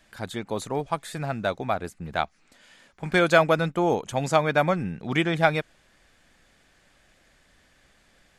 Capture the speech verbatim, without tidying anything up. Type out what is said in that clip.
가질 것으로 확신한다고 말했습니다. 폼페이오 장관은 또 정상회담은 우리를 향해